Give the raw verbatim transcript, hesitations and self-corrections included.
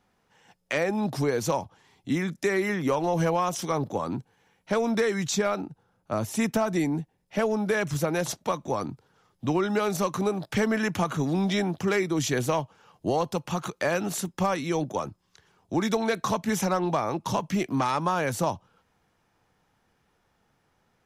엔 구에서 일 대일 영어회화 수강권, 해운대에 위치한 아, 시타딘 해운대 부산의 숙박권, 놀면서 크는 패밀리파크 웅진 플레이 도시에서 워터파크 앤 스파 이용권, 우리 동네 커피 사랑방 커피 마마에서